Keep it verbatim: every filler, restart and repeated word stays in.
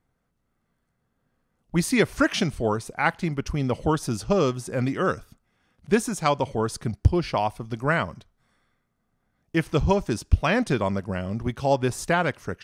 We see a friction force acting between the horse's hooves and the earth. This is how the horse can push off of the ground. If the hoof is planted on the ground, we call this static friction.